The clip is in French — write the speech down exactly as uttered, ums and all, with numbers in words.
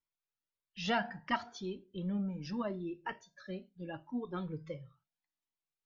Jacques Cartier est nommé joaillier attitré de la cour d'Angleterre.